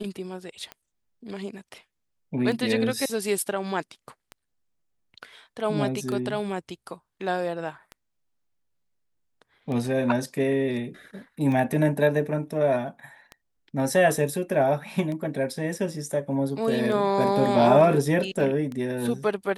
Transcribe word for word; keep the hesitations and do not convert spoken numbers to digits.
íntimas de ella. Imagínate. Uy, Entonces yo creo que eso Dios. sí es traumático. No, Traumático, sí. traumático, la verdad. O sea, además que, imagínate uno entrar de pronto a, no sé, a hacer su trabajo y no encontrarse eso, sí está como Uy, súper no, perturbador, ¿cierto? sí. Uy, Dios. Súper